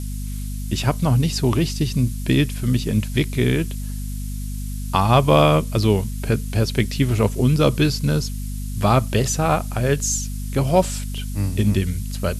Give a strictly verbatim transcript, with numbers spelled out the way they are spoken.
Ich habe noch nicht so richtig ein Bild für mich entwickelt, aber, also per- perspektivisch auf unser Business, war besser als gehofft mhm. in dem zweiten